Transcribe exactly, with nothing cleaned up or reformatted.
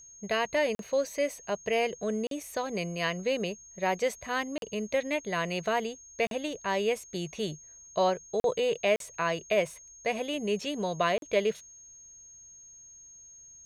data Infosys अप्रैल उन्नीस सौ निन्यानवे में राजस्थान में इंटरनेट लाने वाली पहली आई एस पी थी और ओ ए एस आई एस पहली निजी मोबाइल टेलीफ़ोन